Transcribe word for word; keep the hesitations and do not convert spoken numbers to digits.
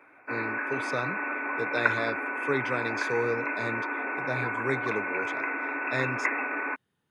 in full sun, that they have free draining soil, and that they have regular water. And